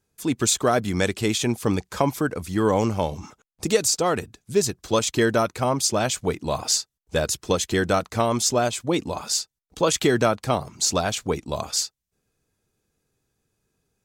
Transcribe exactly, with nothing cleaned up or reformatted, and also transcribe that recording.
prescribe you medication from the comfort of your own home. To get started, visit plushcare.com slash weight loss. That's plushcare.com slash weight loss. plushcare.com slash weight loss.